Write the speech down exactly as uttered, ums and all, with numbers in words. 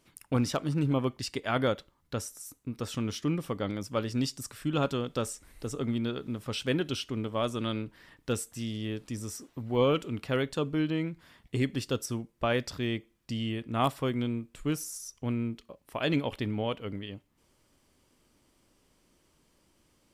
Und ich habe mich nicht mal wirklich geärgert, dass das schon eine Stunde vergangen ist, weil ich nicht das Gefühl hatte, dass das irgendwie eine, eine verschwendete Stunde war, sondern dass die, dieses World- und Character-Building erheblich dazu beiträgt, die nachfolgenden Twists und vor allen Dingen auch den Mord irgendwie